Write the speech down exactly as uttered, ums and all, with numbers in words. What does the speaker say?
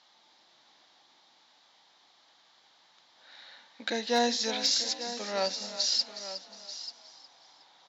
гаязерс бразерс